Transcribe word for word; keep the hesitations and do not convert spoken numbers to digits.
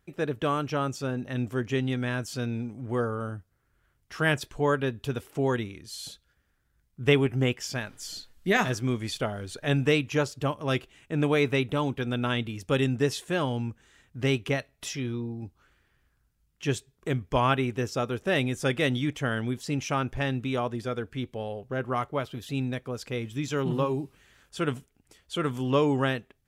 think that if Don Johnson and Virginia Madsen were transported to the forties, they would make sense. Yeah. As movie stars. And they just don't, like, in the way they don't in the nineties. But in this film, they get to just embody this other thing. It's, again, U-turn. We've seen Sean Penn be all these other people. Red Rock West. We've seen Nicolas Cage. These are mm-hmm. low, sort of, sort of low-rent